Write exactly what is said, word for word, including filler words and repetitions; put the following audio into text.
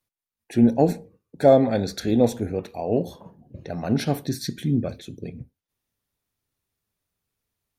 Zu den Aufgaben eines Trainers gehört auch, der Mannschaft Disziplin beizubringen.